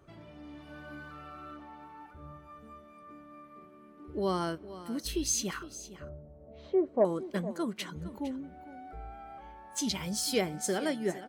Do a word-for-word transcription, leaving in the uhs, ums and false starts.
我不去想是否能够成功，既然选择了远